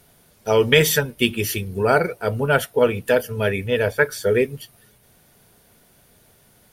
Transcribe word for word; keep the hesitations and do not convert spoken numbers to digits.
El més antic i singular, amb unes qualitats marineres excel·lents.